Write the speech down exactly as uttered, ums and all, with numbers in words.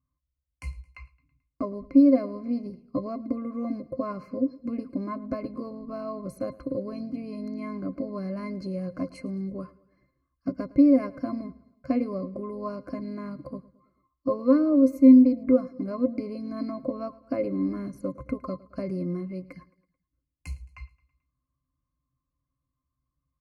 Obupiira bubiri obwa bbululu omukwafu buli ku mabbali g'obubaawo busatu obw'enjuuyi ennya nga bwo bwa langi ya kacungwa. Akapiira akamu kali waggulu wa kannaako. Obubaawo busimbiddwa nga buddiringana okuva ku kali mu maaso okutuuka ku kali emabega.